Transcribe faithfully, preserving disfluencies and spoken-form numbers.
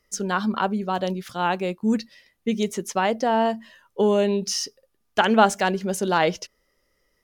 So nach dem Abi war dann die Frage, gut, wie geht's jetzt weiter? Und dann war es gar nicht mehr so leicht.